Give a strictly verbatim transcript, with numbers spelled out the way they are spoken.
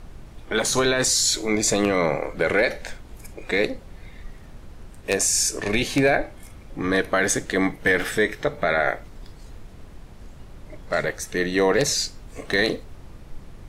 La suela es un diseño de red, ok. Es rígida, me parece que perfecta para, para exteriores, ok.